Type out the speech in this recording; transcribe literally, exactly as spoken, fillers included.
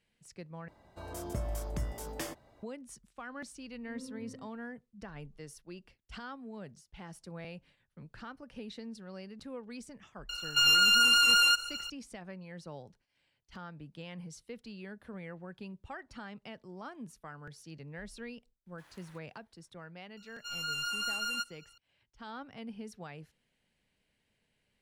It's Good Morning. Woods Farmer Seed and Nurseries owner died this week. Tom Woods passed away from complications related to a recent heart surgery. He was just sixty-seven years old. Tom began his fifty-year career working part-time at Lund's Farmer Seed and Nursery, worked his way up to store manager, and in two thousand six, Tom and his wife